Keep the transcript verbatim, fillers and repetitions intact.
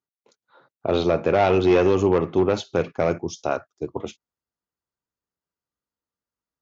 Als laterals hi ha dues obertures per cada costat, que corresponen a les portes.